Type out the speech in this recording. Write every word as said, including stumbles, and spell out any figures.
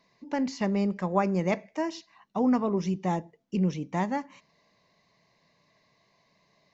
Un pensament que guanya adeptes a una velocitat inusitada